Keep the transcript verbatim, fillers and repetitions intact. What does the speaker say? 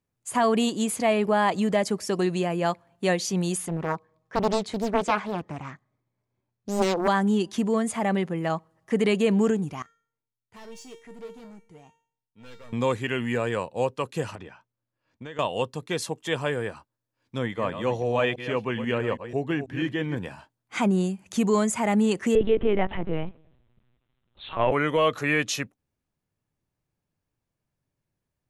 사울이 이스라엘과 유다 족속을 위하여 열심히 있으므로 그들을 죽이고자 하였더라. 이에 왕이 기브온 사람을 불러 그들에게 물으니라. 다윗이 그들에게 묻되 내가 너희를 위하여 어떻게 하랴? 내가 어떻게 속죄하여야 너희가 여호와의 기업을 위하여 복을 빌겠느냐? 하니 기브온 사람이 그에게 대답하되 사울과 그의 집